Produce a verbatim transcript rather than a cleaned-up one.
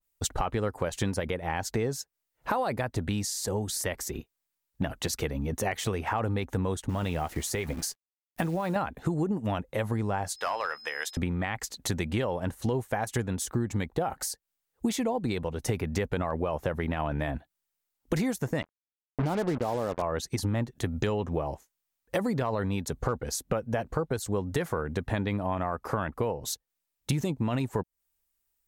Most popular questions I get asked is, how I got to be so sexy. No, just kidding. It's actually how to make the most money off your savings. And why not? Who wouldn't want every last dollar of theirs to be maxed to the gill and flow faster than Scrooge McDuck's? We should all be able to take a dip in our wealth every now and then. But here's the thing. Not every dollar of ours is meant to build wealth. Every dollar needs a purpose, but that purpose will differ depending on our current goals. Do you think money for